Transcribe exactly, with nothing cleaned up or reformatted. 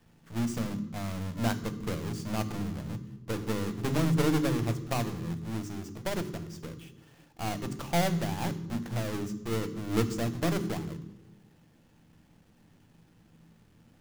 recent um, MacBook Pros, not the new one, but the, the ones that everybody has problem with uses a butterfly switch. Uh, it's called that because it looks like a butterfly.